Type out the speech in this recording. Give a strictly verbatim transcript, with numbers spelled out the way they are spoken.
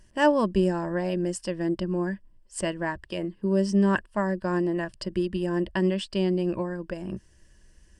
"That will be all right, Mister Ventimore," said Rapkin, who was not far gone enough to be beyond understanding or obeying.